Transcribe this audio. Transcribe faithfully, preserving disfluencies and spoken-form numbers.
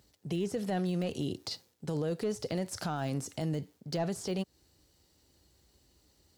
These of them you may eat, the locust and its kinds, and the devastating